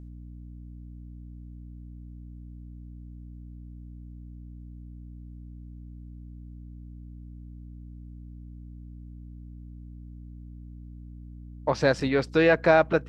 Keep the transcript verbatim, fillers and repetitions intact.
O sea, si yo estoy acá platicando